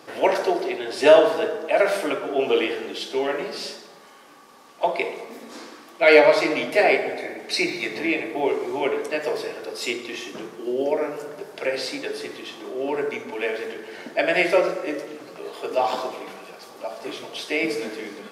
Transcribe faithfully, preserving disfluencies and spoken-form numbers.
wortelt in eenzelfde erfelijke onderliggende stoornis. Oké. Okay. Nou ja, was in die tijd natuurlijk psychiatrie, en ik hoorde, u hoorde het net al zeggen, dat zit tussen de oren, depressie, dat zit tussen de oren, bipolair zit er. En men heeft altijd het, gedacht, of liever gezegd, gedacht, het is nog steeds natuurlijk een